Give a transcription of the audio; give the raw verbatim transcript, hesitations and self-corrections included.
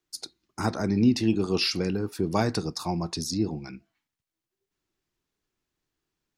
hat eine niedrigere Schwelle für weitere Traumatisierungen.